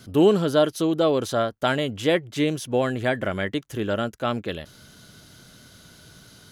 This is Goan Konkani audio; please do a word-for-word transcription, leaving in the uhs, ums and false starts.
दोन हजार चवदा वर्सा ताणें जेट जेम्स बॉण्ड ह्या ड्रामाटीक थ्रिलरांत काम केलें.